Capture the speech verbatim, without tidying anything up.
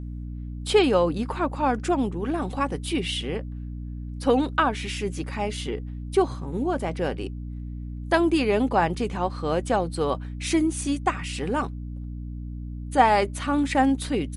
却有一块块状如浪花的巨石，从二十世纪开始就横卧在这里。当地人管这条河叫做深溪大石浪。在苍山翠